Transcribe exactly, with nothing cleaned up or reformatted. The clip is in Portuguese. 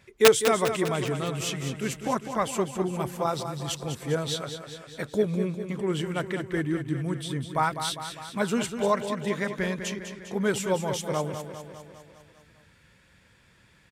Eu estava aqui imaginando o seguinte: o esporte passou por uma fase de desconfiança, é comum, inclusive naquele período de muitos empates, mas o esporte, de repente, começou a mostrar um